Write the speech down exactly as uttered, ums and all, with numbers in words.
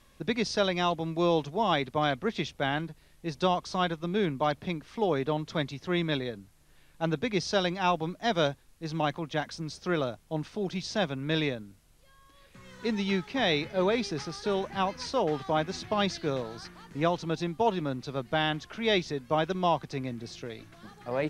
The biggest selling album worldwide by a British band is Dark Side of the Moon by Pink Floyd on twenty-three million. And the biggest selling album ever is Michael Jackson's Thriller on forty-seven million. In the U K, Oasis are still outsold by the Spice Girls, the ultimate embodiment of a band created by the marketing industry. Oasis